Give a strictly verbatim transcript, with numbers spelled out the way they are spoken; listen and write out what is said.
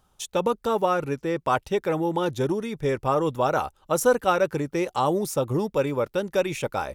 તબક્કાવાર રીતે પાઠ્યક્રમોમાં જરૂરી ફેરફારો દ્વારા અસરકારક રીતે આવું સઘળું પરિવર્તન કરી શકાય.